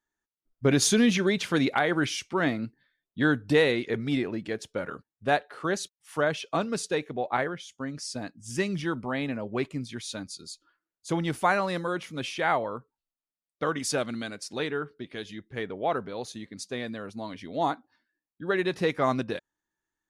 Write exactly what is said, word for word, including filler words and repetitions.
But as soon as you reach for the Irish Spring, your day immediately gets better. That crisp, fresh, unmistakable Irish Spring scent zings your brain and awakens your senses. So when you finally emerge from the shower, thirty-seven minutes later, because you pay the water bill so you can stay in there as long as you want, you're ready to take on the day.